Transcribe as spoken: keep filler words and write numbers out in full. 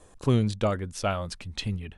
Clune's dogged silence continued.